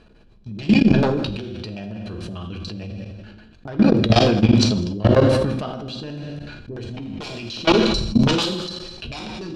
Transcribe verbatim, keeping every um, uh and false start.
Do you know what to give Dad for Father's Day? I know Dad needs some love for Father's Day. There's new play shirts, mugs,